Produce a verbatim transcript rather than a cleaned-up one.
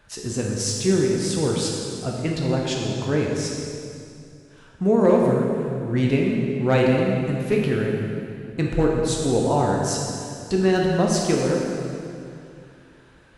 is a mysterious source of intellectual grace. Moreover, reading, writing, and figuring, important school arts, demand muscular